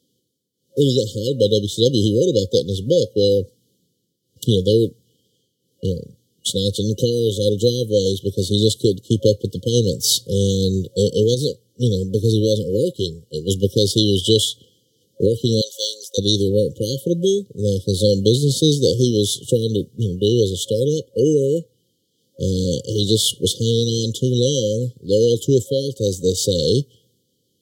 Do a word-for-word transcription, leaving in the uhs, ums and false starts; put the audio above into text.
when he got hired by W C W, he wrote about that in his book, where, you know, they were, you know, snatching the cars out of driveways because he just couldn't keep up with the payments. And it, it wasn't, you know, because he wasn't working. It was because he was just working on things that either weren't profitable, like his own businesses that he was trying to, you know, do as a startup, or uh, he just was hanging on too long, loyal to a fault, as they say.